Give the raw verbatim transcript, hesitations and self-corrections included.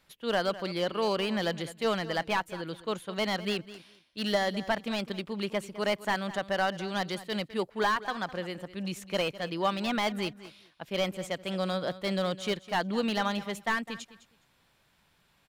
Stura dopo gli errori nella gestione della piazza dello scorso venerdì. Il Dipartimento di Pubblica Sicurezza annuncia per oggi una gestione più oculata, una presenza più discreta di uomini e mezzi. A Firenze si attendono circa duemila manifestanti.